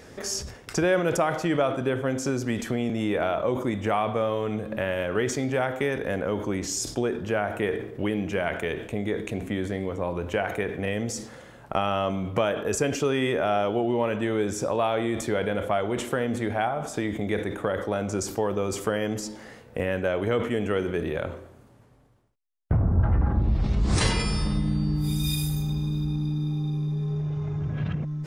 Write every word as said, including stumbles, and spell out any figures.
Today I'm going to talk to you about the differences between the uh, Oakley Jawbone uh, racing jacket and Oakley Split Jacket wind jacket. It can get confusing with all the jacket names. Um, but essentially uh, what we want to do is allow you to identify which frames you have so you can get the correct lenses for those frames. And uh, we hope you enjoy the video.